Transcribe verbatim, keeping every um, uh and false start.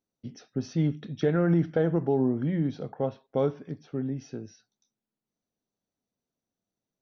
Beat received generally favorable reviews across both its releases.